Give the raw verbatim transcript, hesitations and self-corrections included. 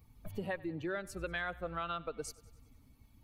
have to have the endurance of the marathon runner, but the